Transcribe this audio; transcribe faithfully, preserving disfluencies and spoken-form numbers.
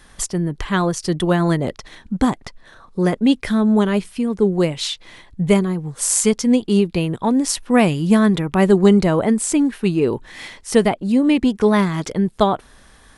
in the palace to dwell in it, but let me come when I feel the wish. Then I will sit in the evening on the spray yonder by the window and sing for you, so that you may be glad and thoughtful.